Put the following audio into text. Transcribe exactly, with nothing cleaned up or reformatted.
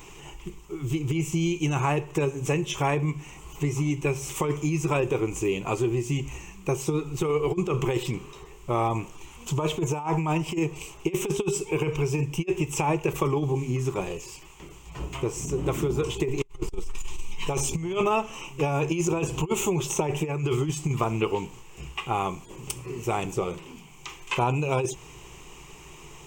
wie, wie Sie innerhalb der Sendschreiben, wie Sie das Volk Israel darin sehen, also wie Sie das so, so runterbrechen. Ähm, zum Beispiel sagen manche, Ephesus repräsentiert die Zeit der Verlobung Israels. Das, dafür steht Ephesus. Das Smyrna äh, Israels Prüfungszeit während der Wüstenwanderung äh, sein soll. Dann äh, ist